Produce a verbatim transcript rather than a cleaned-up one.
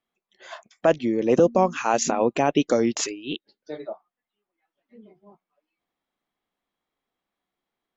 不如你都幫下手加啲句子